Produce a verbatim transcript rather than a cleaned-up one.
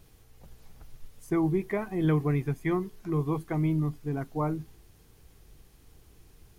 Se ubica en la urbanización Los Dos Caminos, de la cual